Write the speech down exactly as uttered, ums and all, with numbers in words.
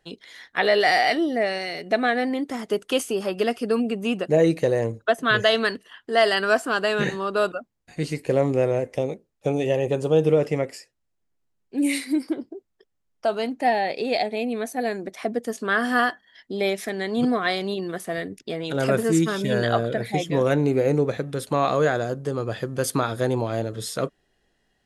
على الاقل ده معناه ان انت هتتكسي، هيجيلك هدوم جديده. لا اي كلام. بسمع بس دايما. لا لا، انا بسمع دايما الموضوع ده. مفيش الكلام ده، لا كان كان يعني كان زماني دلوقتي ماكسي. طب انت ايه اغاني مثلا بتحب تسمعها لفنانين معينين مثلا؟ يعني انا بتحب تسمع مفيش مين آه، اكتر مفيش حاجة؟ مغني بعينه بحب اسمعه قوي، على قد ما بحب اسمع اغاني معينه بس.